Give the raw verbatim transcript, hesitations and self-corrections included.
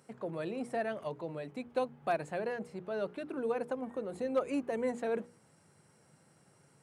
como el Instagram o como el TikTok para saber anticipado qué otro lugar estamos conociendo y también saber